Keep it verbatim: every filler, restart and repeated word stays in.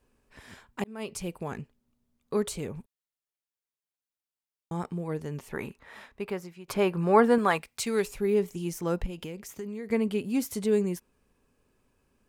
I might take one or two. Not more than three. Because if you take more than like two or three of these low pay gigs, then you're going to get used to doing these